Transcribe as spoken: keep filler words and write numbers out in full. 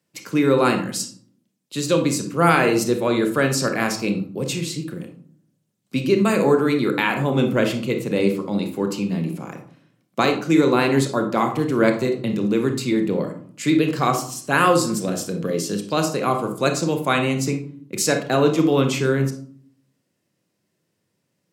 clear aligners. Just don't be surprised if all your friends start asking, what's your secret? Begin by ordering your at-home impression kit today for only fourteen ninety-five. Byte clear aligners are doctor-directed and delivered to your door. Treatment costs thousands less than braces, plus they offer flexible financing, accept eligible insurance,